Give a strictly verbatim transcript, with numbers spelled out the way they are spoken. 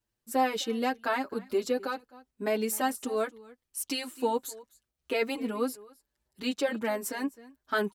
जाय आशिल्ल्या कांय उद्देजकांक Melissa Stuart, Steve Forbes, Kevin rose, Richard Branson हां